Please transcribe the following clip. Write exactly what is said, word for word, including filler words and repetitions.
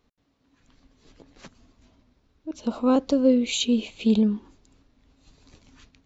захватывающий фильм